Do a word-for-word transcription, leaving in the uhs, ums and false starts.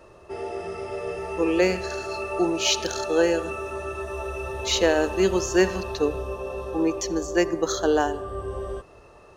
הולך ומשתחרר, שהאוויר עוזב אותו ומתמזג בחלל.